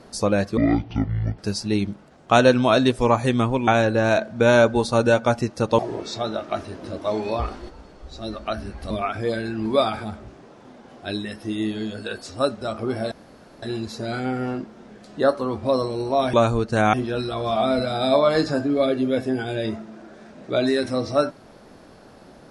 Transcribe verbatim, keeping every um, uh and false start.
الصلاة والتسليم. قال المؤلف رحمه الله تعالى: باب صدقة التطوع. صدقة التطوع صدقة التطوع هي المباحة التي يتصدق بها الإنسان يطلب فضل الله الله تعالى جل وعلا، وليست بواجبة عليه بل يتصدق